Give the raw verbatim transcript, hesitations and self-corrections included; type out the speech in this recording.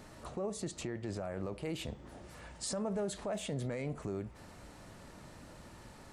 closest to your desired location. Some of those questions may include,